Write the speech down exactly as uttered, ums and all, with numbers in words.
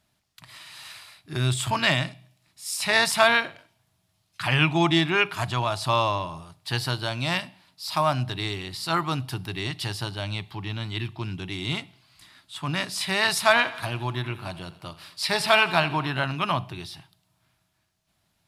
손에 세 살 갈고리를 가져와서 제사장의 사환들이, 서번트들이, 제사장이 부리는 일꾼들이 손에 세 살 갈고리를 가져왔다. 세 살 갈고리라는 건 어떻겠어요?